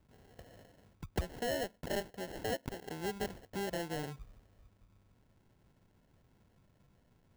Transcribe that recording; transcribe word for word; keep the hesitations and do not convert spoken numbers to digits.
Поселок Красный Сахар, Выборгский район.